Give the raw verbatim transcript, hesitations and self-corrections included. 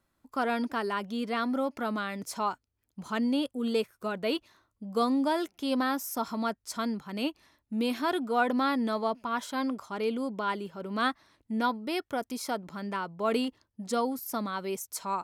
करणका लागि राम्रो प्रमाण छ भन्ने उल्लेख गर्दै गङ्गल केमा सहमत छन् भने मेहरगढमा नवपाषाण घरेलु बालीहरूमा नब्बे प्रतिशतभन्दा बढी जौ समावेश छ।